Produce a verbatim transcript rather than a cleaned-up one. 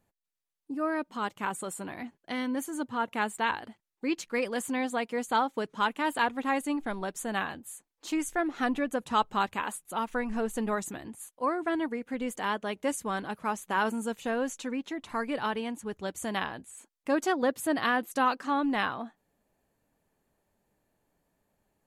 You're a podcast listener, and this is a podcast ad. Reach great listeners like yourself with podcast advertising from Libsyn Ads. Choose from hundreds of top podcasts offering host endorsements, or run a reproduced ad like this one across thousands of shows to reach your target audience with Libsyn Ads. Go to libsyn ads dot com now.